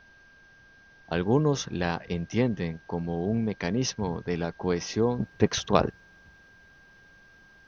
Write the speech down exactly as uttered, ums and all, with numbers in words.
Algunos la entienden como un mecanismo de la cohesión textual.